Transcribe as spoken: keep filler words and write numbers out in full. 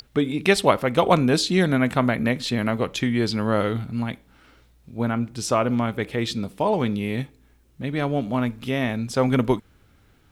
But guess what? If I got one this year and then I come back next year and I've got two years in a row, and like when I'm deciding my vacation the following year, maybe I want one again. So I'm going to book